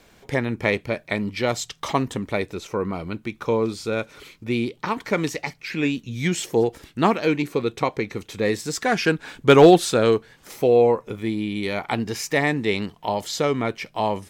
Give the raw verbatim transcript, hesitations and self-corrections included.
pen and paper and just contemplate this for a moment, because uh, the outcome is actually useful not only for the topic of today's discussion, but also for the uh, understanding of so much of